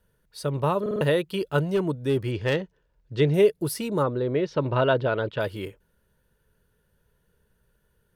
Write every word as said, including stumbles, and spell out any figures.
संभावना है कि अन्य मुद्दे भी हैं, जिन्हें उसी मामले में संभाला जाना चाहिए.